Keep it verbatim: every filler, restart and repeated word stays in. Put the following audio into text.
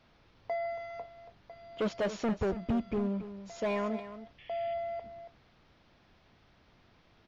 Just a simple beeping sound.